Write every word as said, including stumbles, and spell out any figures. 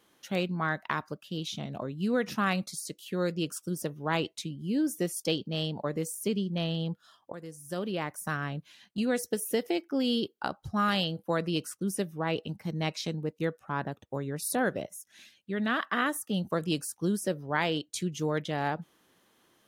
trademark application, or you are trying to secure the exclusive right to use this state name or this city name or this zodiac sign, you are specifically applying for the exclusive right in connection with your product or your service. You're not asking for the exclusive right to Georgia